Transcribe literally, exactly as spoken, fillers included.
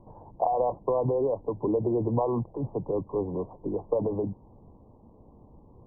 Άρα αυτό αναιρεί αυτό που λέτε, γιατί μάλλον πείθεται ο κόσμος και γι' αυτό ανεβαίνει.